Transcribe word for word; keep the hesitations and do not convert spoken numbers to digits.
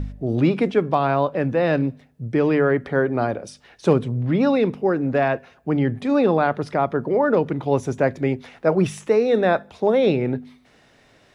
leakage of bile, and then biliary peritonitis. So it's really important that when you're doing a laparoscopic or an open cholecystectomy, that we stay in that plane